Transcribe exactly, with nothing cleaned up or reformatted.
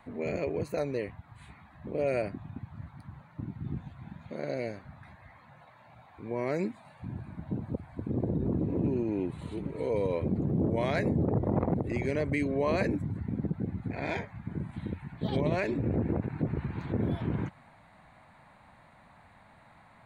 Whoa, what's down there? Whoa. Uh, one. Ooh, cool. One. You gonna be one? Huh? One.